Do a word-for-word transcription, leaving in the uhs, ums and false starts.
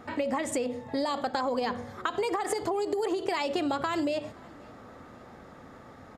अपने घर से लापता हो गया। अपने घर से थोड़ी दूर ही किराए के मकान में